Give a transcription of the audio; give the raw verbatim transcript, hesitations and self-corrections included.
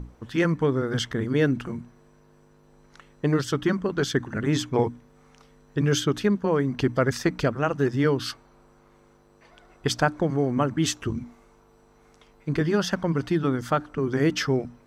tiempo de descreimiento, en nuestro tiempo de secularismo, en nuestro tiempo en que parece que hablar de Dios está como mal visto, en que Dios se ha convertido de facto, de hecho,